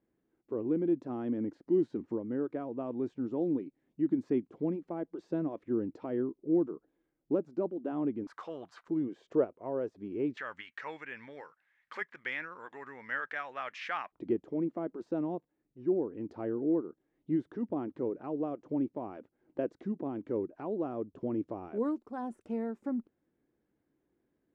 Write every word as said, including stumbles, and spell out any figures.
For a limited time and exclusive for America Out Loud listeners only, you can save twenty-five percent off your entire order. Let's double down against colds, flus, strep, R S V, H R V, COVID, and more. Click the banner or go to America Out Loud shop to get twenty-five percent off your entire order. Use coupon code out loud twenty-five. That's coupon code out loud twenty-five. World-class care from